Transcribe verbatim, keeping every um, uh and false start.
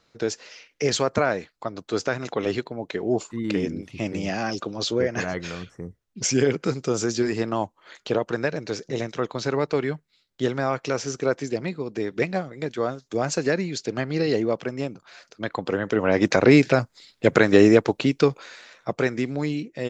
Entonces, eso atrae. Cuando tú estás en el colegio, como que, uff, qué Sí, sí, sí. genial, cómo Qué suena, crack, ¿no? Sí. ¿cierto? Entonces yo dije, no, quiero aprender. Entonces él entró al conservatorio y él me daba clases gratis de amigo, de venga, venga, yo, voy a- yo voy a ensayar y usted me mira y ahí va aprendiendo. Entonces me compré mi primera guitarrita y aprendí ahí de a poquito. Aprendí muy,